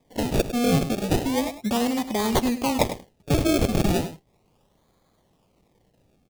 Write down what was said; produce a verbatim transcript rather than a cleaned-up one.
Va a una franja entonces.